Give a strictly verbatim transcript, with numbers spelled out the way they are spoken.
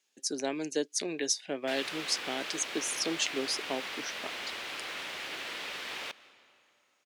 Zusammensetzung des Verwaltungsrates bis zum Schluss aufgespart.